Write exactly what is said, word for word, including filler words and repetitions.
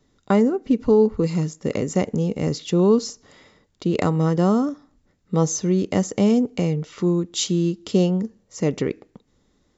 I know people who have the exact name as Jose D'Almeida Masuri S N and Foo Chee Keng Cedric